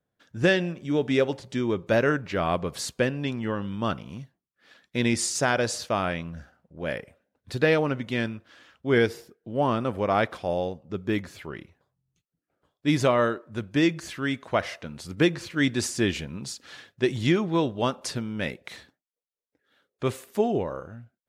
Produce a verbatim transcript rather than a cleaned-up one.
then you will be able to do a better job of spending your money in a satisfying way. Today I want to begin with one of what I call the big three. These are the big three questions, the big three decisions that you will want to make before